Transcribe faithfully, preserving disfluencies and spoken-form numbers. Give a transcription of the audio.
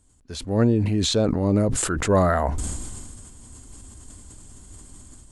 This morning he sent one up for trial.